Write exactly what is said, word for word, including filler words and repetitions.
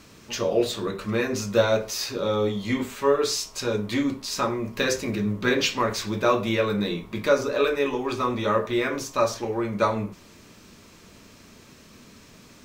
Also recommends that uh, you first uh, do some testing and benchmarks without the L N A, because L N A lowers down the R P Ms, thus lowering down